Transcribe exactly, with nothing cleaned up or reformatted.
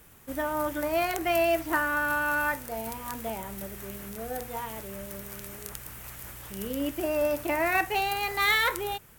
Those little babe's heart down, down to the green woods I do. She picked her pen, I think.